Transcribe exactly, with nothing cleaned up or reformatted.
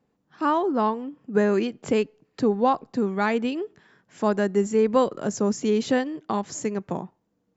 how long will it take to walk to Riding for the Disabled Association of Singapore